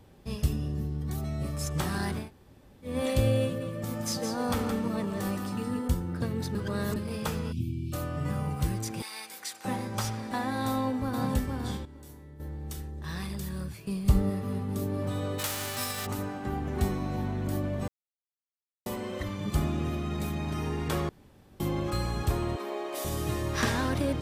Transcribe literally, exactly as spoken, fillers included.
It's not a day that someone like you comes my way. No words can express how much I love you. How did